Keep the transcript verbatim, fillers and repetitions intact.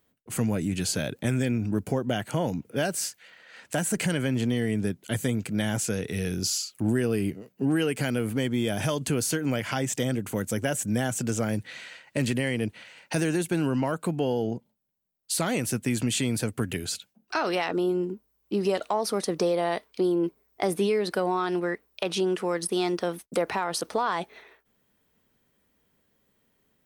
from what you just said and then report back home. That's that's the kind of engineering that I think NASA is really, really kind of maybe uh, held to a certain like high standard for. It's like that's NASA design engineering. And Heather, there's been remarkable science that these machines have produced. Oh, yeah. I mean, you get all sorts of data. I mean, as the years go on, we're edging towards the end of their power supply.